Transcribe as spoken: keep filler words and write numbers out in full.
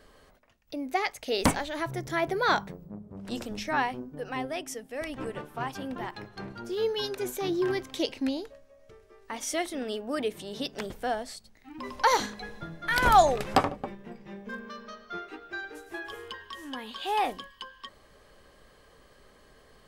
In that case, I shall have to tie them up. You can try, but my legs are very good at fighting back. Do you mean to say you would kick me? I certainly would if you hit me first. Ugh! Ow! My head.